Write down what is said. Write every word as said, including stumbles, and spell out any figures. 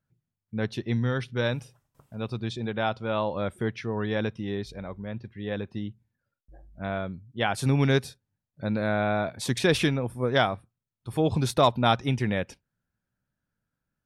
Dat je immersed bent. En dat het dus inderdaad wel uh, virtual reality is en augmented reality. Um, ja, ze noemen het een uh, succession of uh, ja, de volgende stap na het internet.